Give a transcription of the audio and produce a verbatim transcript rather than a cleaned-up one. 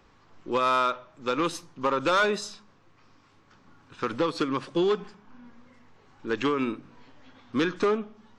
و The Lost Paradise الفردوس المفقود لجون ميلتون